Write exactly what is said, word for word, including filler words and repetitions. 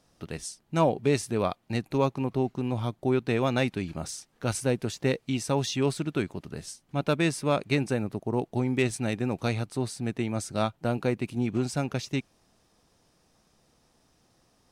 です。なお、ベースではネットワークのトークンの発行予定はないといいます。ガス代としてイーサを使用するということです。またベースは現在のところコインベース内での開発を進めていますが、段階的に分散化していく